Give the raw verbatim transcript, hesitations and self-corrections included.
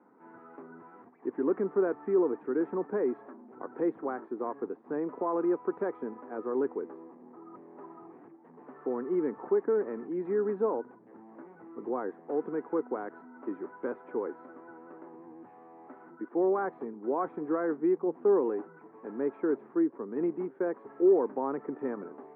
If you're looking for that feel of a traditional paste, our paste waxes offer the same quality of protection as our liquids. For an even quicker and easier result, Meguiar's Ultimate Quick Wax is your best choice. Before waxing, wash and dry your vehicle thoroughly and make sure it's free from any defects or bonded contaminants.